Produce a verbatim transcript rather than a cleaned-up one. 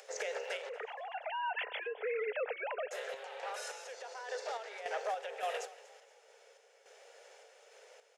It's getting me. Took the hardest body and I brought the goddess.